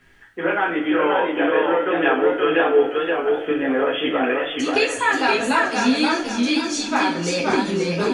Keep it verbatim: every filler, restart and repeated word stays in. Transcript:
ဒီဘက်ကနေပြီးတော့ကျွန်တော်တို့ပြောကြဖို့ပြောကြဖို့ပြောကြဖို့ဆွေးနွေးနေတော့ရှိပါတယ်ရှိပါတယ်ဒီကိစ္စကဘယ်လောက်အရေးအရေးကြီးပါလဲ